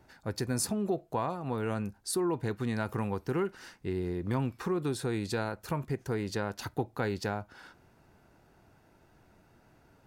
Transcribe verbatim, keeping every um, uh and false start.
어쨌든 선곡과 뭐 이런 솔로 배분이나 그런 것들을 이 명 프로듀서이자 트럼페터이자 작곡가이자